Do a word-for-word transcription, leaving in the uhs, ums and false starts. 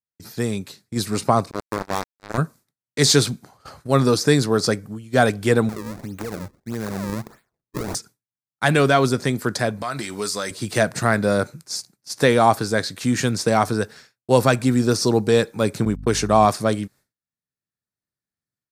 think he's responsible for a lot more. It's just one of those things where it's like, you got to get him where you can get him. You know what I mean? I know that was the thing for Ted Bundy, was like, he kept trying to stay off his execution, stay off his, well, if I give you this little bit, like, can we push it off? If I give,